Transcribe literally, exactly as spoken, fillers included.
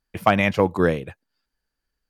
financial grade.